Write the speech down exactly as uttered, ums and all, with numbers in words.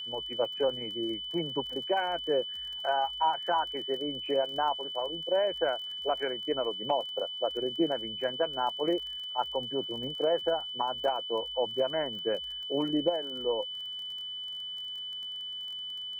motivazioni di quintuplicate, uh, sa che se vince a Napoli fa un'impresa, la Fiorentina lo dimostra, la Fiorentina vincendo a Napoli ha compiuto un'impresa, ma ha dato ovviamente un livello